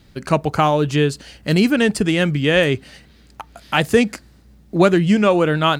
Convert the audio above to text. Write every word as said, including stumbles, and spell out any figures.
a couple colleges, and even into the N B A. I think whether you know it or not,